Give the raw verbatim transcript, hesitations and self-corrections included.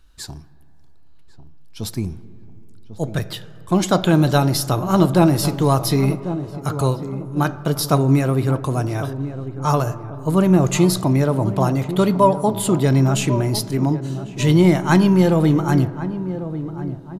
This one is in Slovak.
Čo s tým? Opäť, konštatujeme daný stav. Áno, v danej situácii, ako mať predstavu o mierových rokovaniach. Ale hovoríme o čínskom mierovom pláne, ktorý bol odsúdený našim mainstreamom, že nie je ani mierovým, ani